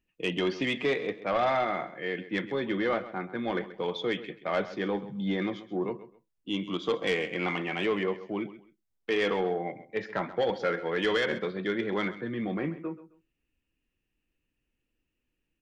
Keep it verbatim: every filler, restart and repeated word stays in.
Eh, yo sí vi que estaba el tiempo de lluvia bastante molestoso y que estaba el cielo bien oscuro. Incluso eh, en la mañana llovió full, pero escampó, o sea, dejó de llover. Entonces yo dije, bueno, este es mi momento.